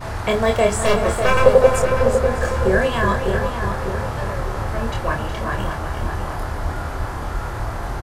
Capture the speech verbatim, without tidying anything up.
And like I said, it's clearing out from twenty twenty.